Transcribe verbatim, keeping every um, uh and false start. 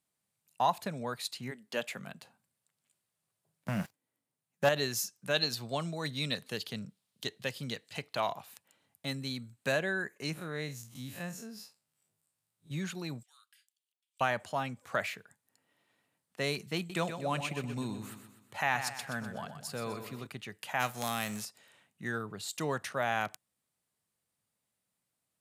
often works to your detriment. Hmm. That is that is one more unit that can get that can get picked off. And the better Aether Raid's defenses usually work by applying pressure. They they don't, don't want, want you to move, move past, past turn, turn one. one. So, so if you look at your Cav lines, your Restore Trap,